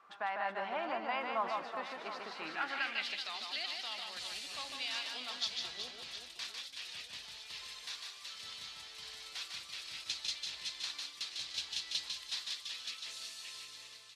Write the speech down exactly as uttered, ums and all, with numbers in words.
Bijna de hele Nederlandse kust is te zien. Als het dan in stand ligt, dan wordt het de komende jaren ondanks de beroep.